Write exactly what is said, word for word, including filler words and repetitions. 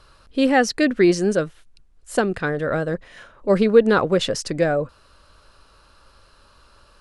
He has good reasons of some kind or other, or he would not wish us to go.